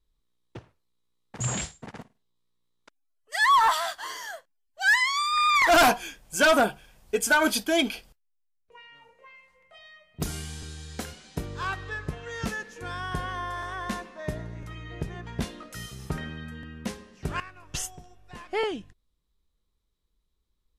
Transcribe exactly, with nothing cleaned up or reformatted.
Ah! Zelda! It's not what you think! I've been really trying, baby. Trying to hold back. Hey!